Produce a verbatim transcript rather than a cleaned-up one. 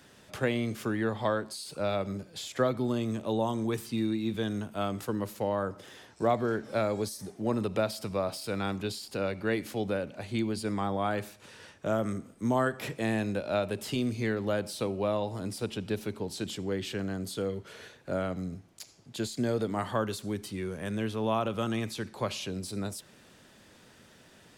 praying for your hearts, um, struggling along with you, even um, from afar. Robert uh, was one of the best of us, and I'm just uh, grateful that he was in my life. Um, Mark and uh, the team here led so well in such a difficult situation, and so um, just know that my heart is with you, and there's a lot of unanswered questions, and that's